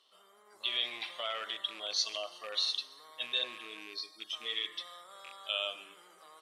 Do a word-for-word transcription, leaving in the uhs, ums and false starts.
giving priority to my salah first and then doing music, which made it um,